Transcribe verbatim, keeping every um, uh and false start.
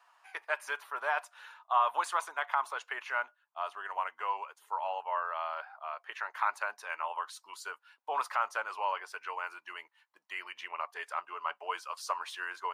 That's it for that. Uh, voicewrestling.com slash Patreon, uh, as we're going to want to go for all of our uh, uh, Patreon content and all of our exclusive bonus content as well. Like I said, Joe Lanza doing the daily G one updates. I'm doing my Boys of Summer series, going